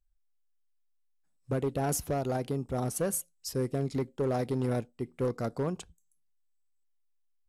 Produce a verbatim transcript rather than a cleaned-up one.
but it asks for login process, so you can click to log in your TikTok account.